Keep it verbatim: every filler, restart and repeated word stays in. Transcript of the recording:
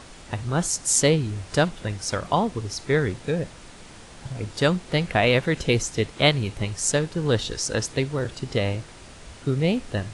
I must say your dumplings are always very good, but I don't think I ever tasted anything so delicious as they were today. Who made them?